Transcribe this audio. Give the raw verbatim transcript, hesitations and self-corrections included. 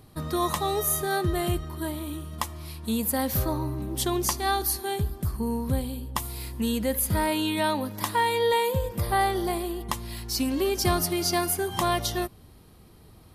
朵红色玫瑰已在风中憔悴枯萎，你的猜疑让我太累太累，心力交瘁，相思化成